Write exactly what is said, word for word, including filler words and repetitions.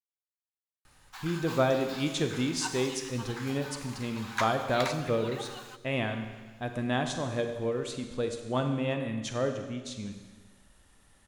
He divided each of these states into units containing five thousand voters, and, at the national headquarters, he placed one man in charge of each unit.